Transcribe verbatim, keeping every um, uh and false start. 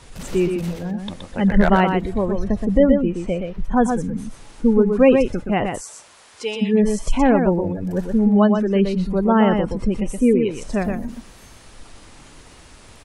Susie Miller, and provided for respectability's sake with husbands who were great coquettes, dangerous, terrible women with whom one's relations were liable to take a serious turn.